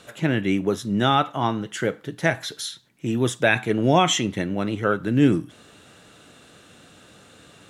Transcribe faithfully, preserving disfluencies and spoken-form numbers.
Kennedy was not on the trip to Texas. He was back in Washington when he heard the news.